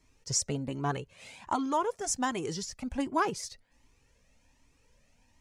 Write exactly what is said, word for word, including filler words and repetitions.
to spending money. A lot of this money is just a complete waste.